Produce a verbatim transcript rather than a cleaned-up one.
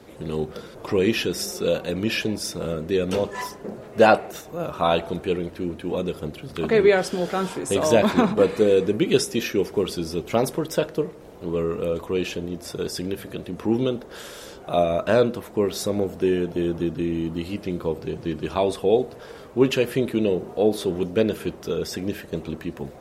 You know, Croatia's uh, emissions, uh, they are not that uh, high comparing to, to other countries. They okay, do. We are small countries. So. Exactly. But uh, the biggest issue, of course, is the transport sector, where uh, Croatia needs a significant improvement. Uh, and, of course, some of the, the, the, the, the heating of the, the, the household, which I think, you know, also would benefit uh, significantly people.